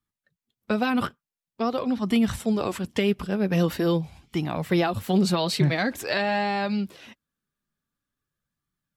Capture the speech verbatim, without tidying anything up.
we, waren nog, we hadden ook nog wat dingen gevonden over het taperen. We hebben heel veel dingen over jou gevonden, zoals je ja. merkt. Um,